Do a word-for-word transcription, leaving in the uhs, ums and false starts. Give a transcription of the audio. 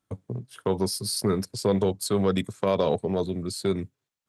Ich glaube, das ist 'ne interessante Option, weil die Gefahr da auch immer so 'n bisschen